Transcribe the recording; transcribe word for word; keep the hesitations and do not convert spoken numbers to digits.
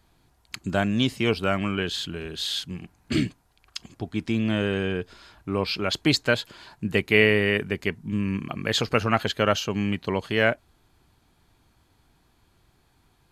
dan inicios, dan les, les un poquitín eh, los, las pistas de que, de que mm, esos personajes que ahora son mitología